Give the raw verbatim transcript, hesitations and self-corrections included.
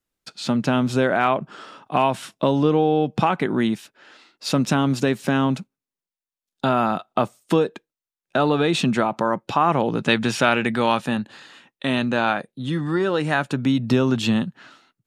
Sometimes they're out off a little pocket reef. Sometimes they've found uh, a foot elevation drop or a pothole that they've decided to go off in. And uh, you really have to be diligent